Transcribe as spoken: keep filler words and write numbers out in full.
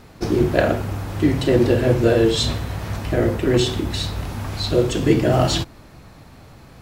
About do tend to have those characteristics, so it's a big ask.